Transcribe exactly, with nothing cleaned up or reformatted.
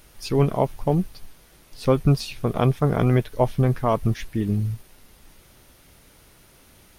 aufkommt, sollten Sie von Anfang an mit offenen Karten spielen.